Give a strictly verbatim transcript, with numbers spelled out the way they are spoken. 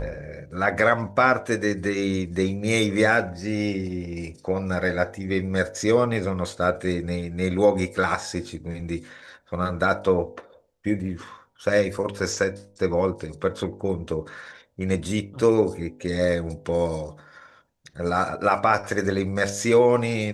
Eh, la gran parte de- dei, dei miei viaggi con relative immersioni sono stati nei, nei luoghi classici, quindi sono andato più di sei, forse sette volte, ho perso il conto, in Egitto, che, che è un po' la, la patria delle immersioni,